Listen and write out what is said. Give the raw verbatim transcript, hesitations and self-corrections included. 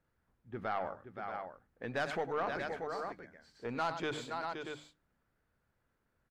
devour, devour. And that's, that's what we're up against. That's what we're up against. And not just, not just